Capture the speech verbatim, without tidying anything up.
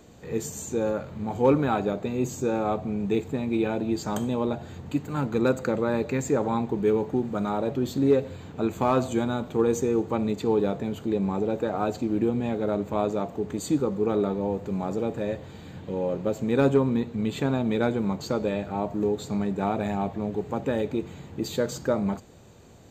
इस माहौल में आ जाते हैं। इस आप देखते हैं कि यार ये सामने वाला कितना गलत कर रहा है, कैसे आवाम को बेवकूफ़ बना रहा है, तो इसलिए अल्फाज जो है ना थोड़े से ऊपर नीचे हो जाते हैं। उसके लिए माजरत है। आज की वीडियो में अगर अल्फाज आपको किसी का बुरा लगा हो तो माजरत है। और बस मेरा जो मिशन है, मेरा जो मकसद है, आप लोग समझदार हैं, आप लोगों को पता है कि इस शख्स का मकसद